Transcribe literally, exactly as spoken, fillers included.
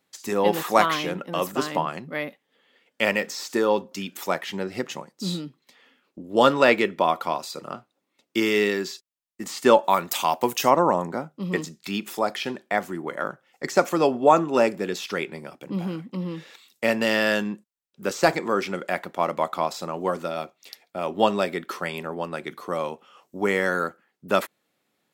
still flexion spine, of the spine. the spine. Right. And it's still deep flexion of the hip joints. Mm-hmm. One-legged Bakasana is it's still on top of Chaturanga. Mm-hmm. It's deep flexion everywhere, except for the one leg that is straightening up and back. Mm-hmm, mm-hmm. And then the second version of Ekapada Bakasana, where the uh, one-legged crane or one-legged crow, where the